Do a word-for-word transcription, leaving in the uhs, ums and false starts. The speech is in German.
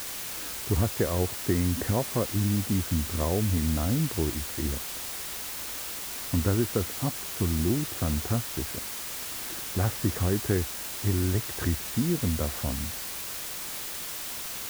Du hast ja auch den Körper in diesen Traum hinein projiziert. Und das ist das absolut Fantastische. Lass dich heute elektrisieren davon.